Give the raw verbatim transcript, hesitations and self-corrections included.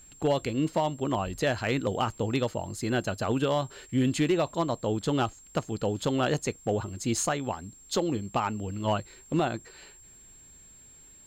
過警方本來即係喺盧押道呢個防線啦，就走咗沿住呢個干諾道中啊、德輔道中啦，一直步行至西環中聯辦門外，咁啊